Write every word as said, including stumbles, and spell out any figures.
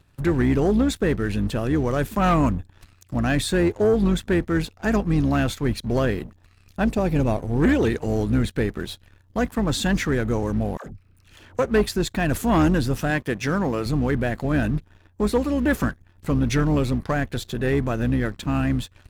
to read old newspapers and tell you what I found. When I say old newspapers, I don't mean last week's Blade. I'm talking about really old newspapers, like from a century ago or more. What makes this kind of fun is the fact that journalism way back when was a little different from the journalism practiced today by the New York Times